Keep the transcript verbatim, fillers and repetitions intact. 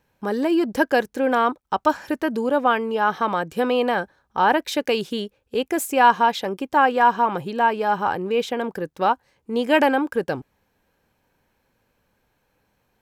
मल्लयुद्धकर्तॄणाम् अपहृतदूरवाण्याः माध्यमेन आरक्षकैः एकस्याः शङ्कितायाः महिलायाः अन्वेषणं कृत्वा निगडनं कृतम्।